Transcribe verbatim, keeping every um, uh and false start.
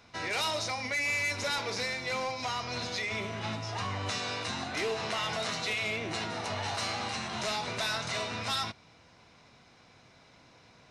It also means I was in your mama's jeans. Your mama's jeans. Talk about your mama.